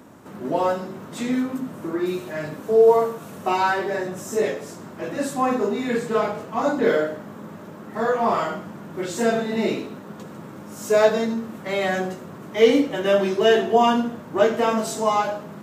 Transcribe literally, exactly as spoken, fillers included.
One, two, three, and four, five, and six. At this point, the leader's ducked under her arm for seven and eight. Seven and eight, and then we led one right down the slot